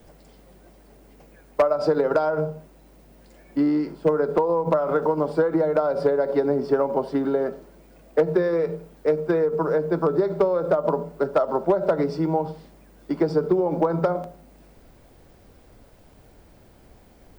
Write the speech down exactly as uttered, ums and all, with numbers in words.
para celebrar y sobre todo para reconocer y agradecer a quienes hicieron posible este, este, este proyecto, esta, esta propuesta que hicimos y que se tuvo en cuenta.